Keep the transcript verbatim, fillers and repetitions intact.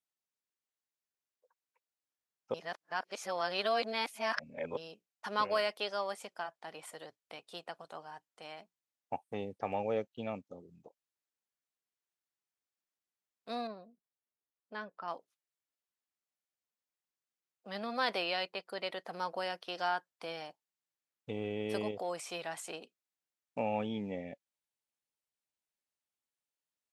私は色々ね、卵焼きが美味しかったりするって聞いたことがあって。あ、へえ、卵焼きなんてあるんだ。うん。なんか目の前で焼いてくれる卵焼きがあってすごへえ。く美味しいらしい。ああ、いいね。